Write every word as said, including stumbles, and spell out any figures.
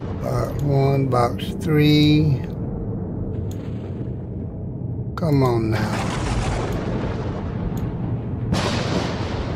Box one, box three. Come on now.